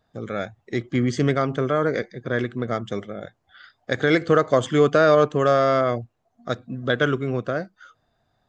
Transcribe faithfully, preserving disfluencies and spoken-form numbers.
चल रहा है। एक पीवीसी में काम चल रहा है और एक एक्रेलिक में काम चल रहा है। एक्रेलिक थोड़ा कॉस्टली होता है और थोड़ा बेटर लुकिंग होता है।